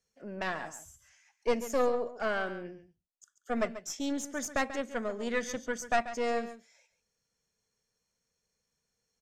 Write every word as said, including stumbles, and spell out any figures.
mass. And so um, from a team's perspective, from a leadership perspective,